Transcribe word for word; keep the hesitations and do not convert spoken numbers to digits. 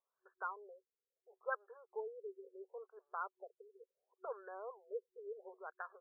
پاکستان میں جب بھی کوئی ریزرویشن کی بات کرتے ہیں تو میں مشکل ہو جاتا ہوں.